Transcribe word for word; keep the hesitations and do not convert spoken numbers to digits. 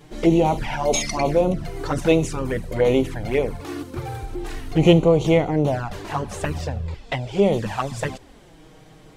If you have health problem, counseling service ready for you. You can go here on the help section, and here is the help section.